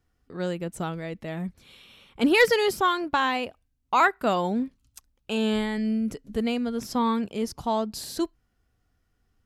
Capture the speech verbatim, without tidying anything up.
Really good song right there. And here's a new song by Arco, and the name of the song is called Super.